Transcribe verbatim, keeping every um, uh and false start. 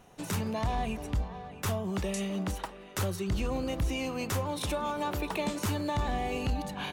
Unite, hold hands, cause in unity we grow strong. Africans unite.